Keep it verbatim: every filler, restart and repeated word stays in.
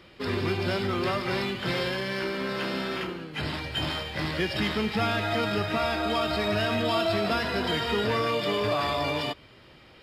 with tender loving care. It's keeping track of the pack, watching them, watching back that makes the world go round.